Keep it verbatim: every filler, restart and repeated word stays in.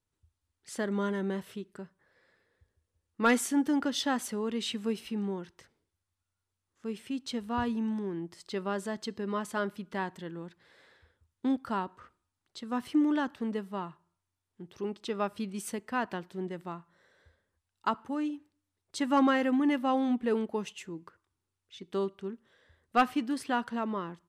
Sărmana mea fiică, mai sunt încă șase ore și voi fi mort. Voi fi ceva imund, ce va zace pe masa amfiteatrelor, un cap ce va fi mulat undeva, un trunchi ce va fi disecat altundeva, apoi ce va mai rămâne va umple un coșciug și totul va fi dus la Clamart,